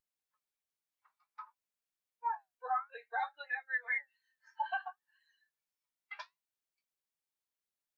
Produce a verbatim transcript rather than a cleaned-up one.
Broccoli, broccoli everywhere.